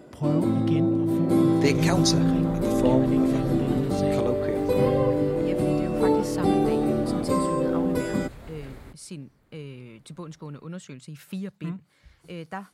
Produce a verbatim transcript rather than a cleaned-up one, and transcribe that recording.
Prøv igen at få en... Det er counter at the form colloquium. Ja, fordi det er jo faktisk samme dag, som tilsynet afleverer øh, sin øh, tilbundsgående undersøgelse i fire bind. Mm. Øh, der